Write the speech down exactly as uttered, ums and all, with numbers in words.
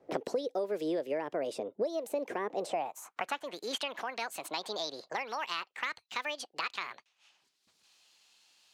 Complete overview of your operation. Williamson Crop Insurance. Protecting the Eastern Corn Belt since nineteen eighty. Learn more at crop coverage dot com.